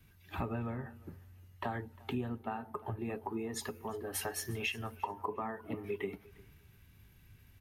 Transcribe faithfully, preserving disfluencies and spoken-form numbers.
However, Tardielbach only acquiesced upon the assassination of Concobar in Meday.